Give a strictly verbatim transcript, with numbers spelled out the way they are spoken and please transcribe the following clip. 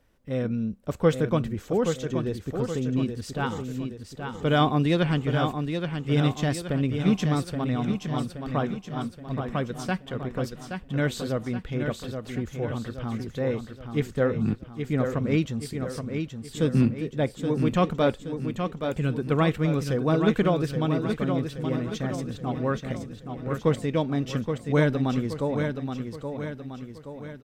Um, of course, they're um, going to be forced to do this because they need the staff. But uh, on the other hand, you have on the other hand the N H S spending huge amounts of money on on private on, on the private sector because nurses are being paid up to three four hundred pounds a day if they're if you know from agency you know from agency. So mm. like so we talk about we talk about you know the, the right wing will say, well, look at all this money look at all this money the N H S and it's not working. Of course, they don't mention where the money is going. Where the money is going. Where the money is going.